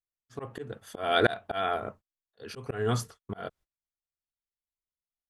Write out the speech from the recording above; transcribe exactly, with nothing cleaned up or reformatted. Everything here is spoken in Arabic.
صورة كده، فلأ، شكرًا يا اسطى.